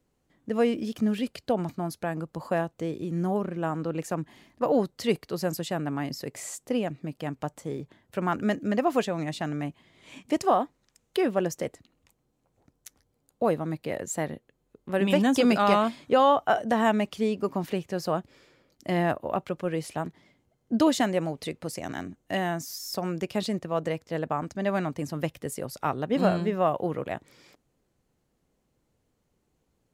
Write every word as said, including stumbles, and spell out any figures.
Det var ju, gick nog rykte om att någon sprang upp och sköt i, i Norrland. Och liksom, det var otryggt. Och sen så kände man ju så extremt mycket empati. Från man, men, men det var första gången jag kände mig... Vet du vad? Gud vad lustigt. Oj vad mycket... Så här, vad det Minnen väcker som, mycket. Ja. ja, det här med krig och konflikter och så. Eh, och apropå Ryssland. Då kände jag mig otrygg på scenen. Eh, som det kanske inte var direkt relevant. Men det var någonting som väcktes i oss alla. Vi var, mm. vi var oroliga.